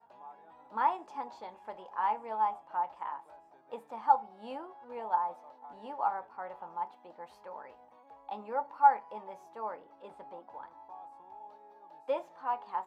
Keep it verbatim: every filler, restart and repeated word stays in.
My intention for the I Realize podcast is to help you realize you are a part of a much bigger story, and your part in this story is a big one. This podcast